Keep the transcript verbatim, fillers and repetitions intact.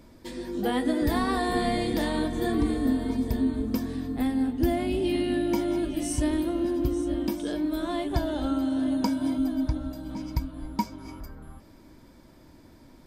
By the light of the moon, and I play you the sound of my heart.